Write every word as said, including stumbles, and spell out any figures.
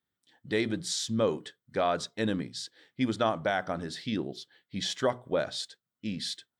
David smote God's enemies. He was not back on his heels. He struck west, east,